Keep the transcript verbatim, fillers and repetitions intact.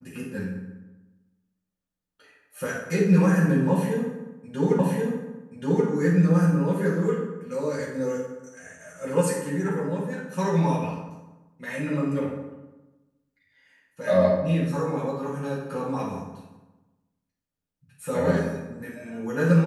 جدا. فابن واحد من المافيا دول مافيا دول وابن واحد من المافيا دول اللي هو ابن ر- الراس الكبيره في المافيا خرجوا مع بعض، مع ان ممنوع. اه. فالاثنين خرجوا مع بعض، راحوا نايت كلاب مع بعض. تمام. فواحد من ولاد